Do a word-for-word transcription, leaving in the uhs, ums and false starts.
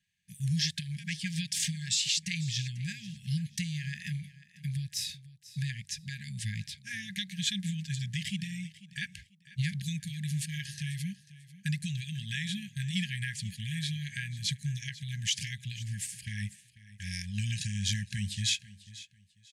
hoe ze het dan, weet je, wat voor systeem ze dan wel hanteren en, en wat, wat werkt bij de overheid? Nou ja, kijk, recent bijvoorbeeld is de DigiD-app, ja, broncode van vrijgegeven. En die konden we allemaal lezen. En iedereen heeft hem gelezen. En ze konden eigenlijk alleen maar struikelen over vrij uh, lullige zeurpuntjes.